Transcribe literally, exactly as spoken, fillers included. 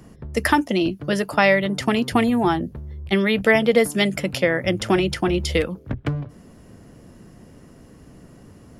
The company was acquired in twenty twenty-one and rebranded as VincaCare in twenty twenty-two.